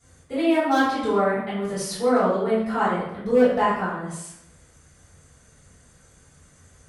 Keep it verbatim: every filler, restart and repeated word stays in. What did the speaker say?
Then he unlocked a door, and with a swirl the wind caught it and blew it back on us.